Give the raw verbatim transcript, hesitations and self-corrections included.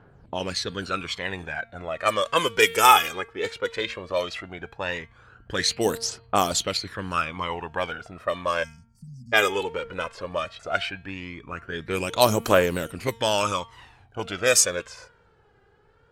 all my siblings understanding that. And like, I'm a I'm a big guy, and like the expectation was always for me to play play sports, uh, especially from my, my older brothers and from my dad a little bit, but not so much. So I should be like, they, they're like, oh, he'll play American football, he'll he'll do this, and it's